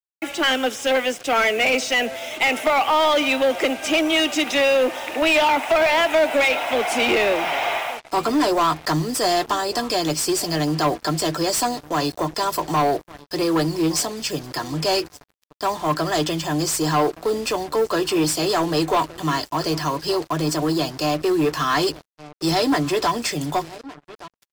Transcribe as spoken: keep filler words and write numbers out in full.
lifetime of service to our nation and for all you will continue to do. We are forever grateful to you. 賀錦麗話感謝拜登嘅歷史性嘅領導，感謝佢一生為國家服務，佢哋永遠心存感激。當賀錦麗進場嘅時候，觀眾高舉住寫有美國同埋我哋投票我哋就會贏嘅標語牌，而喺民主黨全國